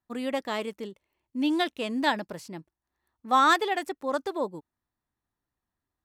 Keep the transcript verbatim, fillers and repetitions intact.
മുറിയുടെ കാര്യത്തിൽ നിങ്ങൾക്കെന്താണ് പ്രശ്നം? വാതിലടച്ച് പുറത്തുപോകൂ.